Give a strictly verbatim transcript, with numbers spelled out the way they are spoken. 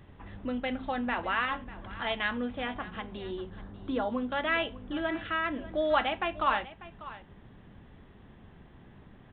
มึงเป็นคนแบบว่าอะไรนะมนุษยสัมพันธ์ดีเดี๋ยวมึงก็ได้เลื่อนขั้นกูอะได้ไปก่อน